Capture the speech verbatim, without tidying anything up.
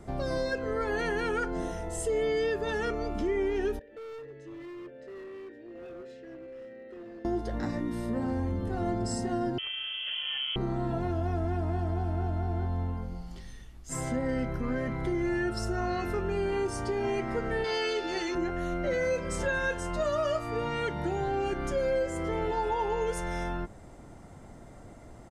and rare, see them give deep devotion, gold and frankincense. Sacred gifts of mystic meaning, incense doth their God disclose.